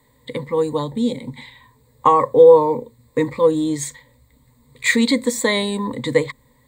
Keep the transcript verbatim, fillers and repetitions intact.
employee well-being? Are all employees treated the same? Do they